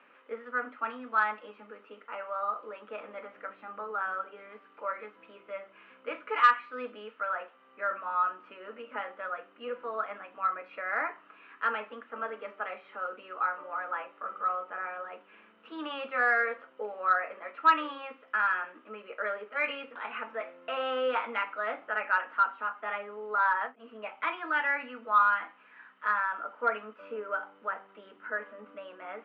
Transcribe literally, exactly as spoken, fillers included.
This is from twenty-one Asian Boutique. I will link it in the description below. These are just gorgeous pieces. This could actually be for like your mom too, because they're like beautiful and like more mature. Um, I think some of the gifts that I showed you are more like for girls that are like teenagers or in their twenties, um, maybe early thirties. I have the A necklace that I got at Topshop that I love. You can get any letter you want um, according to what the person's name is.